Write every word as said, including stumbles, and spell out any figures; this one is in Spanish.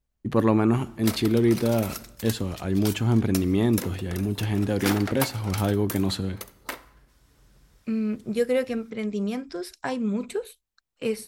Y por lo menos en Chile ahorita, eso, hay muchos emprendimientos y hay mucha gente abriendo empresas o es algo que no se ve. Mm, yo creo que emprendimientos hay muchos, es